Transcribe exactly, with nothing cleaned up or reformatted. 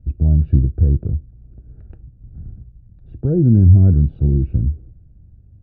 this blank sheet of paper. Spray the ninhydrin solution